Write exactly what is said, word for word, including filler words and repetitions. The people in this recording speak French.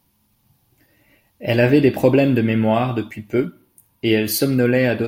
Elle avait des problèmes de mémoire depuis peu, et elle somnolait à